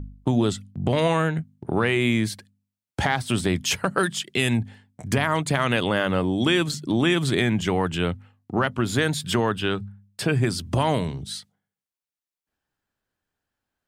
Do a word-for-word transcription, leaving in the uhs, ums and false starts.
who was born, raised, pastors a church in downtown Atlanta, lives lives in Georgia, represents Georgia to his bones.